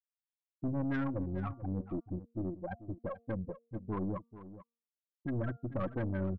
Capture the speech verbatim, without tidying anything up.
今天呢，我们要谈的主题是牙齿矫正的副作用。那牙齿矫正呢，